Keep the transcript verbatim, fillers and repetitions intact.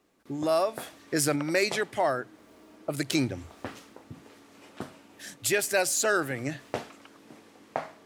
Love is a major part of the kingdom, just as serving